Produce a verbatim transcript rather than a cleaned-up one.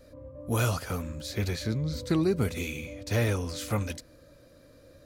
Welcome, citizens, to Liberty, Tales from the